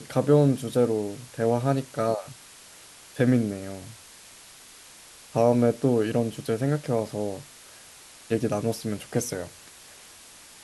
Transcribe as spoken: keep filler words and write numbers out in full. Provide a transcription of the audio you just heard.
가벼운 주제로 대화하니까 재밌네요. 다음에 또 이런 주제 생각해와서 얘기 나눴으면 좋겠어요.